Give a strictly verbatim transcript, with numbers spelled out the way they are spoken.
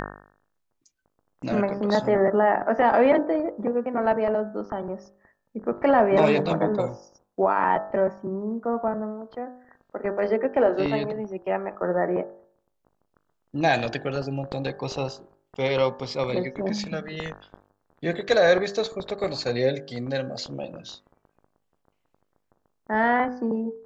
No, imagínate verla, o sea, obviamente yo creo que no la vi a los dos años, yo creo que la vi a, no, lo mejor a los cuatro, cinco, cuando mucho, porque pues yo creo que a los sí, dos años ni siquiera me acordaría. Nah, no te acuerdas de un montón de cosas, pero pues a ver, pues yo sí. creo que sí la vi, yo creo que la haber visto es justo cuando salía el kinder más o menos. Ah, sí.